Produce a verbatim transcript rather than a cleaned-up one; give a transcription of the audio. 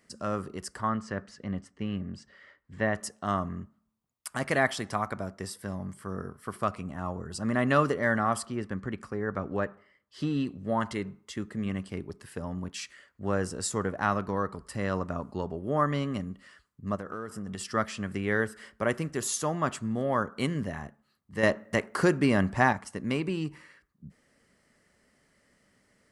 of its concepts and its themes that um, I could actually talk about this film for, for fucking hours. I mean, I know that Aronofsky has been pretty clear about what he wanted to communicate with the film, which was a sort of allegorical tale about global warming and Mother Earth and the destruction of the Earth. But I think there's so much more in that that that could be unpacked, that maybe